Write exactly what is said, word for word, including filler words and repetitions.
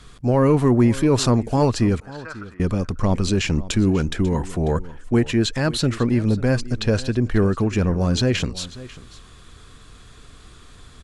Moreover, we feel some quality of about the proposition two and two oh four, which is absent from even the best attested empirical generalizations.